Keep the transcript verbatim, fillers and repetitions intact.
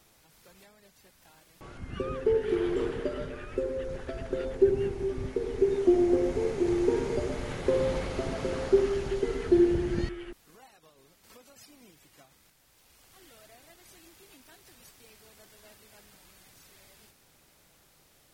Andiamoli a cercare. Rebel, cosa significa? Allora, Rebel Seventeen intanto vi spiego da dove arriva il nome.